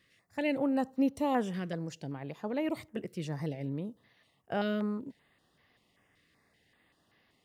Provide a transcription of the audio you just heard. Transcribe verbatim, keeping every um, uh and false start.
خلينا نقول نتاج هذا المجتمع اللي حوالي رحت بالاتجاه العلمي.